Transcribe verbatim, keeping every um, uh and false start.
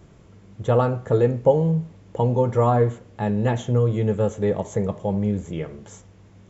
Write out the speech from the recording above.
Jalan Kelempong, Punggol Drive and National University of Singapore Museums